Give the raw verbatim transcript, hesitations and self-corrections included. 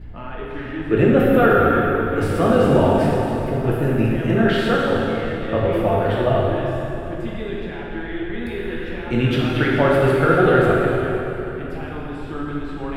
But in the third, the Son is lost from within the inner circle of a Father's love. In each of the three parts of this parable, there is a